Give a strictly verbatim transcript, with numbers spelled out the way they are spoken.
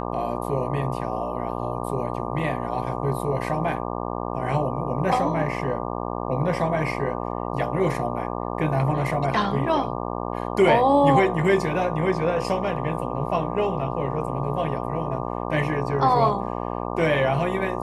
呃做面条，然后做油面，然后还会做烧麦啊。然后我们我们的烧麦是、哦、我们的烧麦是羊肉烧麦，跟南方的烧麦很不一样。对，哦、你会你会觉得你会觉得烧麦里面怎么能放肉呢？或者说怎么能放羊肉呢？但是就是说，哦、对，然后因为